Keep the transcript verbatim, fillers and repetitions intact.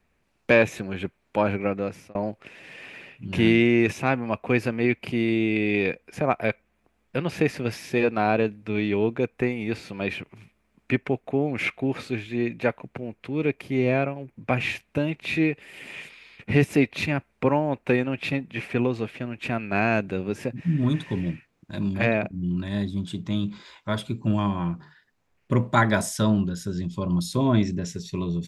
péssimos de pós-graduação, Uhum. que, sabe, uma coisa meio que, sei lá, é- eu não sei se você na área do yoga tem isso, mas pipocou uns cursos de, de acupuntura que eram bastante receitinha pronta e não tinha de filosofia, não tinha nada. Você Muito comum. É muito é, comum, né? A gente tem, eu acho que com a propagação dessas informações e dessas filosofias,